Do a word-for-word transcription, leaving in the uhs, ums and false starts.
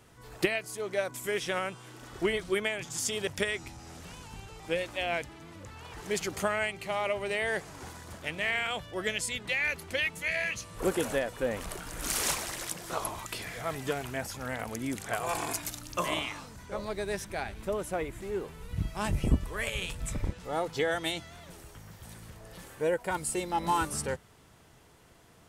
Dad still got the fish on. We, we managed to see the pig that uh, Mister Prine caught over there. And now we're gonna see Dad's pig fish. Look at that thing. Oh, okay, I'm done messing around with you, pal. Oh, oh. Come look at this guy. Tell us how you feel. I feel great. Well, Jeremy, better come see my monster.